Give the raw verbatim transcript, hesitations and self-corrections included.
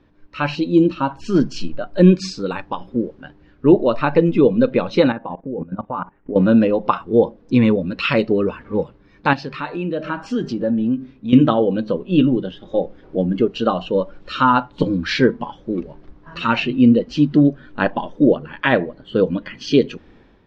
他是因他自己的恩慈来保护我们。如果他根据我们的表现来保护我们的话，我们没有把握，因为我们太多软弱了。但是他因着他自己的名引导我们走义路的时候，我们就知道说他总是保护我，他是因着基督来保护我，来爱我的，所以我们感谢主。